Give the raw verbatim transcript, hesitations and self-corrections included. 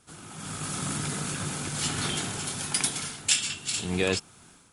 And guys,